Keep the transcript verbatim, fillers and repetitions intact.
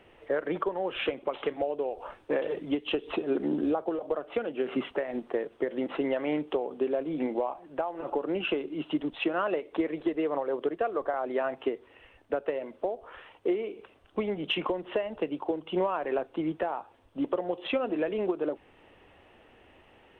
eh, riconosce in qualche modo eh, gli eccezio- la collaborazione già esistente per l'insegnamento della lingua, dà una cornice istituzionale che richiedevano le autorità locali anche da tempo, e quindi ci consente di continuare l'attività di promozione della lingua e della